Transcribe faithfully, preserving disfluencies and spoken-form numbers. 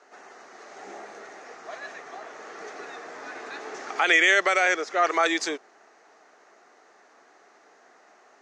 I need everybody out here to subscribe to my YouTube.